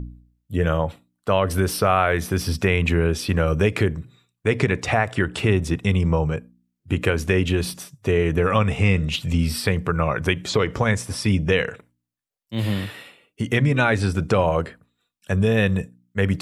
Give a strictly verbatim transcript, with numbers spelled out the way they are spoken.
you know, dogs this size, this is dangerous. You know, they could they could attack your kids at any moment because they just they they're unhinged. These Saint Bernards. They, so he plants the seed there. Mm-hmm. He immunizes the dog, and then maybe